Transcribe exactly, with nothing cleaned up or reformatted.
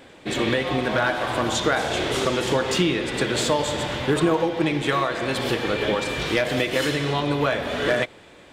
So we're making the back from scratch, from the tortillas to the salsas. There's no opening jars in this particular course. You have to make everything along the way.